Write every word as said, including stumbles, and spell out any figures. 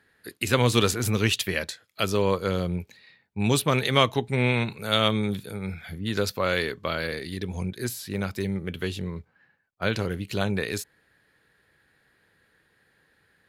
ich sag mal so, das ist ein Richtwert. Also ähm, muss man immer gucken, ähm, wie das bei, bei jedem Hund ist, je nachdem, mit welchem Alter oder wie klein der ist.